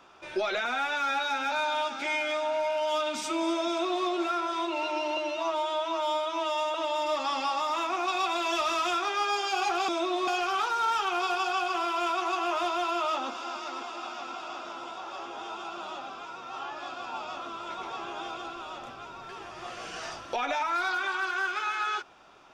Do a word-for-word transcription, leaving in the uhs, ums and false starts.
ولكن رسول الله ولا